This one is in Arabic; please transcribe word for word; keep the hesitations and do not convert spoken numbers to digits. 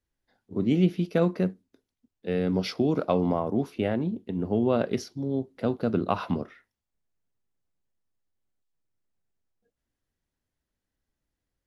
قولي لي في كوكب آآ مشهور أو معروف يعني إن هو اسمه كوكب الأحمر.